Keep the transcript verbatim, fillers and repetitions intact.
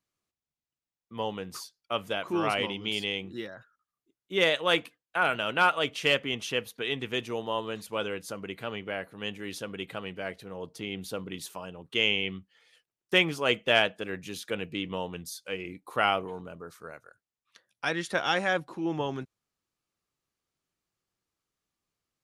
moments of that Coolest variety, moments. meaning, yeah, yeah, like, I don't know, not like championships, but individual moments, whether it's somebody coming back from injury, somebody coming back to an old team, somebody's final game, things like that, that are just going to be moments a crowd will remember forever. I just, I have cool moments.